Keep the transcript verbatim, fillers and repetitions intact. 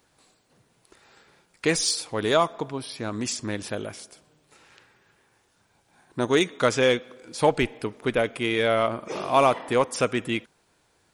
Kes oli Jaakobus ja mis meil sellest? Nagu ikka, see sobitub kuidagi alati otsapidi.